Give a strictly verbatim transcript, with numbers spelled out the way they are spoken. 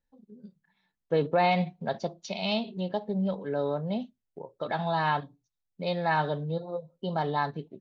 Về brand nó chặt chẽ như các thương hiệu lớn ấy của cậu đang làm, nên là gần như khi mà làm thì cũng